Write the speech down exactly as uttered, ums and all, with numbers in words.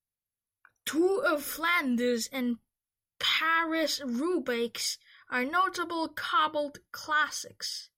Tour of Flanders and Paris-Roubaix are notable cobbled classics.